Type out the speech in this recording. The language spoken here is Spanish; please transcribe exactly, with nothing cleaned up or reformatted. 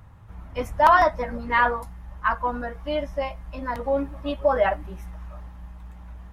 Estaba determinado a convertirse en algún tipo de artista.